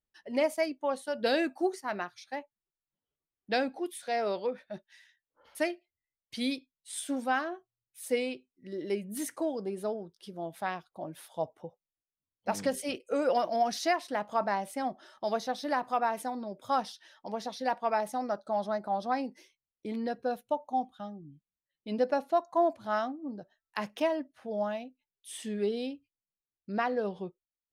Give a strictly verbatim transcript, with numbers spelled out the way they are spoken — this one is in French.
N'essaye pas ça. D'un coup, ça marcherait. D'un coup, tu serais heureux. Tu sais? Puis souvent, c'est les discours des autres qui vont faire qu'on le fera pas. Parce que Mmh. c'est eux, on, on cherche l'approbation. On va chercher l'approbation de nos proches. On va chercher l'approbation de notre conjoint-conjointe. Ils ne peuvent pas comprendre. Ils ne peuvent pas comprendre à quel point tu es malheureux.